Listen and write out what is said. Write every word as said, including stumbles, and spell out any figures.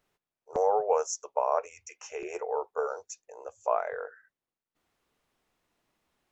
nor was the body decayed or burnt in the fire.